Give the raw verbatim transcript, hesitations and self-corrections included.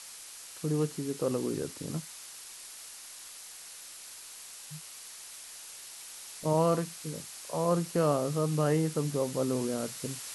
थोड़ी बहुत चीज़ें तो अलग हो जाती है ना। और क्या, और क्या, सब भाई सब जॉब वाले हो गए आजकल।